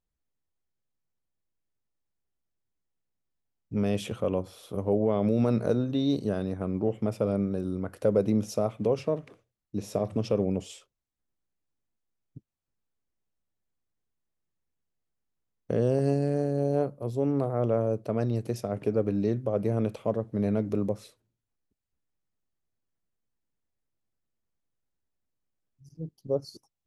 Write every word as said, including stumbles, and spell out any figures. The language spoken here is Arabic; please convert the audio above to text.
ماشي خلاص. هو عموما قال لي يعني هنروح مثلا المكتبة دي من الساعة حداشر للساعة اتناشر ونص. آه، أظن على تمانية تسعة كده بالليل، بعديها نتحرك من هناك بالباص. بالظبط بس.